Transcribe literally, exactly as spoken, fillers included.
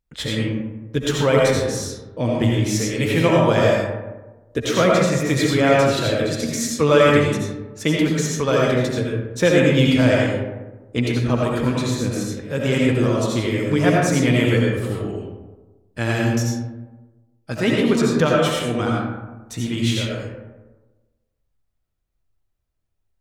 watching The Traitors on B B C, and if you're not aware, The Traitors is this reality show that just exploded, seemed to explode into the, certainly in the U K, into the public consciousness at the end of last year. We haven't seen any of it before, and I think it was a Dutch format T V show.